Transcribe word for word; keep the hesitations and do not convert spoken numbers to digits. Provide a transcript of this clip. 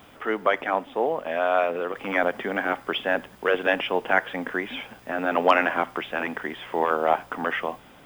approved by council. Uh, they're looking at a two and a half percent residential tax increase and then a one and a half percent increase for uh, commercial.